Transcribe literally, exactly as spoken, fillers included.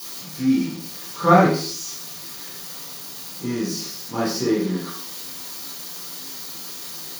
be. Christ is my Savior.